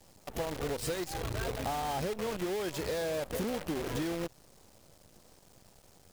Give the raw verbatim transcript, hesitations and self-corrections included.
Falando com vocês, a reunião de hoje é fruto de um